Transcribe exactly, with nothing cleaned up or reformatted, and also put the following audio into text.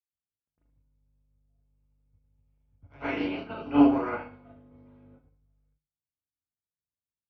Полина дура.